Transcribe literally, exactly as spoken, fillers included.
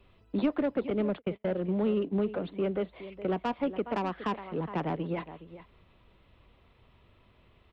Yo creo que tenemos que ser muy, muy conscientes que la paz hay que trabajársela cada día.